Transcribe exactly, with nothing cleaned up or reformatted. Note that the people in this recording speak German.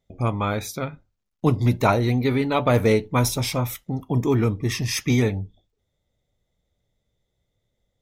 Europameister und Medaillengewinner bei Weltmeisterschaften und Olympischen Spielen.